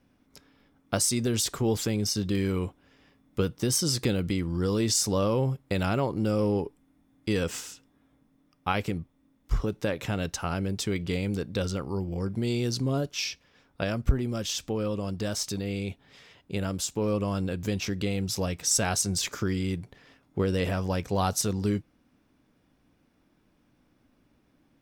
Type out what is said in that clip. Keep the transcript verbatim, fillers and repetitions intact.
I see there's cool things to do, but this is going to be really slow. And I don't know if I can put that kind of time into a game that doesn't reward me as much. Like, I'm pretty much spoiled on Destiny, and I'm spoiled on adventure games like Assassin's Creed, where they have like lots of loot